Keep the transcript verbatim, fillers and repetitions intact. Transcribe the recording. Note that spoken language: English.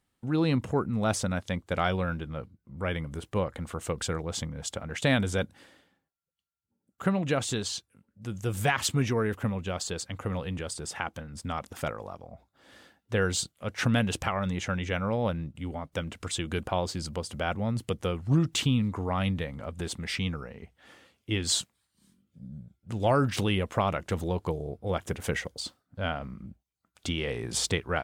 really important lesson I think that I learned in the writing of this book, and for folks that are listening to this to understand, is that criminal justice, the, the vast majority of criminal justice and criminal injustice happens not at the federal level. There's a tremendous power in the attorney general, and you want them to pursue good policies as opposed to bad ones. But the routine grinding of this machinery is largely a product of local elected officials, um, D As, state reps.